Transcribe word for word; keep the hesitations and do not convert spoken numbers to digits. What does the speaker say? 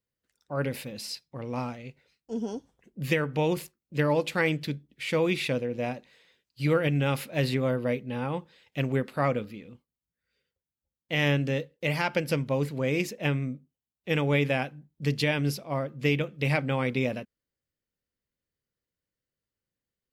artifice or lie. Mm-hmm. They're both, they're all trying to show each other that you're enough as you are right now, and we're proud of you. And it, it happens in both ways, and in a way that the gems are, they don't, they have no idea that